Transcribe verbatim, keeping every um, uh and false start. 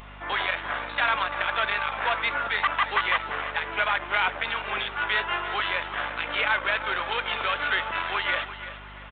Oh yeah, shout out my daughter, then I got this space. Oh yeah, that driver drop in your own space. Oh yeah, I get I read to the whole industry. Oh yeah.